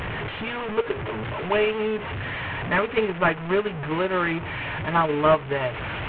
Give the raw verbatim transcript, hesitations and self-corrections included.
cute. Look at those wings. Everything is like really glittery, and I love that.